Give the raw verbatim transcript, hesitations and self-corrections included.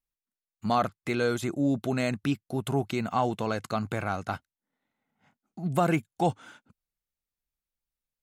Martti löysi uupuneen pikkutrukin autoletkan perältä. Varikko!